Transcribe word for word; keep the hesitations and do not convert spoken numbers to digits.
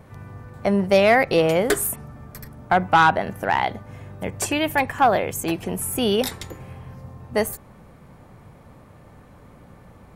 And there is our bobbin thread. They're two different colors, so you can see this